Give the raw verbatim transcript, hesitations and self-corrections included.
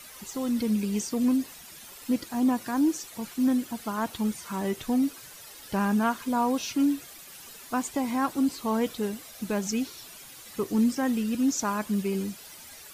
so in den Lesungen mit einer ganz offenen Erwartungshaltung danach lauschen, was der Herr uns heute über sich für unser Leben sagen will.